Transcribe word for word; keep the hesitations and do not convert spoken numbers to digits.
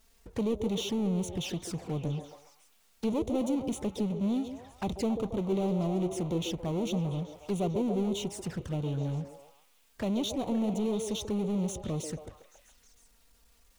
Лето решила не спешить с уходом. И вот в один из таких дней Артемка прогулял на улице дольше положенного и забыл выучить стихотворение. Конечно, он надеялся, что его не спросят.